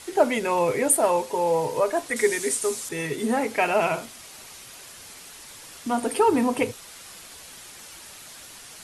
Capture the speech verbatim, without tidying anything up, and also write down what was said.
旅の良さをこう、分かってくれる人っていないから、まあ、あと興味も結